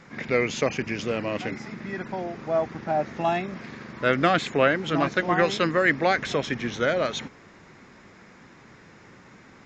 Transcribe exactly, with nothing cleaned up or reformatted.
those sausages there, Martin. Beautiful, well prepared flame. They're nice flames, and nice I think flame. We've got some very black sausages there. That's